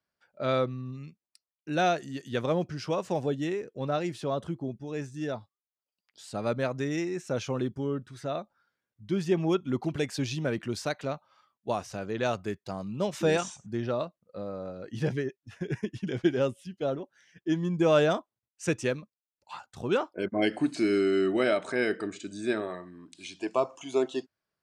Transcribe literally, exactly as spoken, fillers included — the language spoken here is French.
Hem, là, il y a il y a vraiment plus le choix, faut envoyer. On arrive sur un truc où on pourrait se dire: «Ça va merder», sachant l'épaule, tout ça. deuxième WOD, le complexe gym avec le sac là, waouh, ça avait l'air d'être un enfer Yes. déjà, heu, il avait il avait l'air super lourd et mine de rien, septième. Ah trop bien! Et ben écoute, heu, ouais après, comme je te disais, hein, hem, j'étais pas plus inquiet